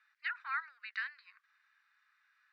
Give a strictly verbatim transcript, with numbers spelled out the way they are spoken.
No harm will be done to you.